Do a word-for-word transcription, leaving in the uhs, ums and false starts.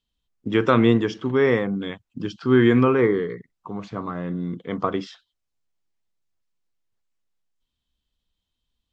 Yo también, yo estuve en, eh, yo estuve viéndole, ¿cómo se llama? En, en París.